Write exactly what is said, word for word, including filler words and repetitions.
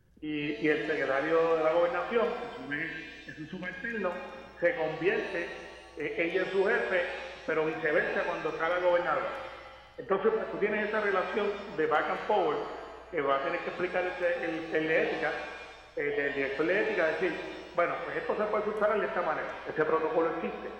Y, y el secretario de la Gobernación, en su subalterno, se convierte eh, ella en su jefe, pero viceversa cuando está la gobernadora. Entonces, pues, tú tienes esa relación de back and forward que va a tener que explicar el, el, el de ética, el, el director de ética, decir, bueno, pues esto se puede usar de esta manera, ese protocolo existe.